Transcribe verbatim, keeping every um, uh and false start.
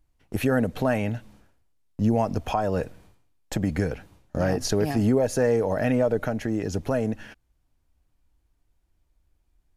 if you're in a plane, you want the pilot to be good, right? Yeah. So if yeah. the U S A or any other country is a plane,